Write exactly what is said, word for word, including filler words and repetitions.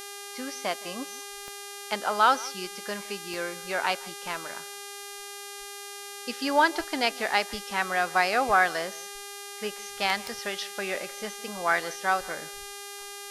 to Settings, and allows you to configure your I P camera. If you want to connect your I P camera via wireless, click Scan to search for your existing wireless router.